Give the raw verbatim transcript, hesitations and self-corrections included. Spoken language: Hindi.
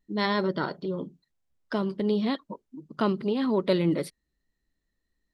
मैं बताती हूँ। कंपनी है कंपनी है होटल इंडस्ट्री।